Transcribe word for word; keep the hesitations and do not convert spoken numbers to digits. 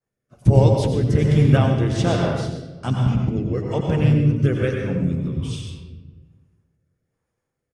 Folks were taking down their shutters, and people were opening their bedroom windows.